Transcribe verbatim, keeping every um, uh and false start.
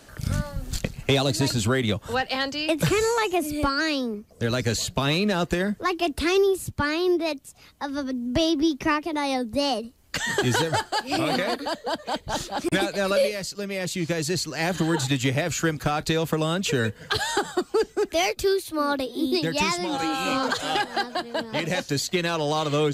Hey, Alex, this is radio. What, Andy? It's kind of like a spine. They're like a spine out there? Like a tiny spine that's of a baby crocodile dead. Is there? Okay. Now, now let me ask. Let me ask you guys this. Afterwards, did you have shrimp cocktail for lunch, or? They're too small to eat. They're yeah, too small they're to eat. Uh, you'd have to skin out a lot of those.